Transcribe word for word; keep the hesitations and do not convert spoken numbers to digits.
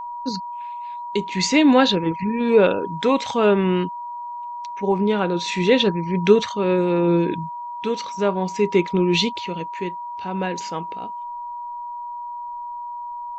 Et tu sais, moi j'avais vu euh, d'autres, euh, pour revenir à notre sujet, j'avais vu d'autres euh, d'autres avancées technologiques qui auraient pu être pas mal sympas.